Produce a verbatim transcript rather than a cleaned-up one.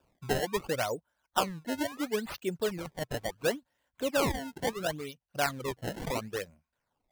बे बोसोराव आं गुबुन गुबुन स्किमफोरनि हेफाजाबजों गोबां खाजोनानि रां रैखा खालामदों।